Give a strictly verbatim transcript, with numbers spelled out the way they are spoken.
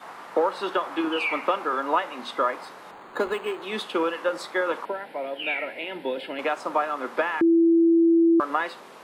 Horses don't do this when thunder and lightning strikes because they get used to it. It doesn't scare the crap out of them out of ambush when you got somebody on their back or a nice